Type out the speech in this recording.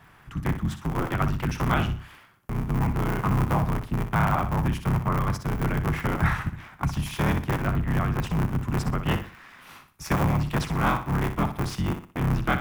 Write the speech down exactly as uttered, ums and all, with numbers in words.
toutes et tous pour éradiquer le chômage. On demande un mot d'ordre qui n'est pas abordé justement par le reste de la gauche institutionnelle, qui est la régularisation de, de tous les sans-papiers. Ces revendications-là, on les porte aussi, et on ne dit pas